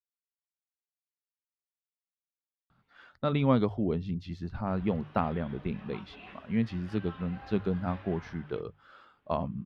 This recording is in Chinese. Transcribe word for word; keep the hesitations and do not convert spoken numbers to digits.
那另外一个互文性，其实它用大量的电影类型嘛，因为其实这个跟这跟它过去的，嗯，